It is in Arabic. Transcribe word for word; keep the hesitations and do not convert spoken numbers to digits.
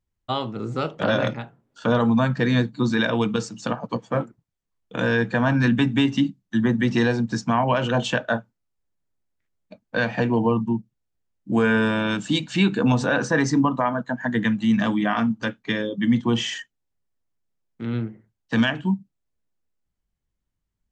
اه بالظبط عندك آه، حق. فرمضان كريم الجزء الاول بس بصراحه تحفه. آه كمان البيت بيتي، البيت بيتي لازم تسمعه، واشغال شقه آه حلوه برضو. وفي في مس- آسر ياسين برضو عمل كام حاجه جامدين قوي. عندك آه بميت وش، امم. سمعته؟